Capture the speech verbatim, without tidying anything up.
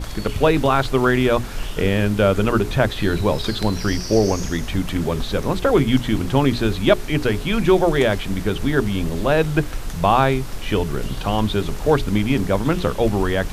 Get the play, blast the radio, and uh, the number to text here as well, six one three, four one three, two two one seven. Let's start with YouTube, and Tony says, yep, it's a huge overreaction because we are being led by children. Tom says, of course, the media and governments are overreacting